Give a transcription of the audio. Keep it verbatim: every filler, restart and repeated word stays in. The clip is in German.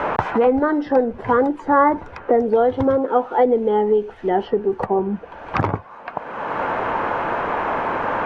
Wenn man schon Pfand zahlt, dann sollte man auch eine Mehrwegflasche bekommen.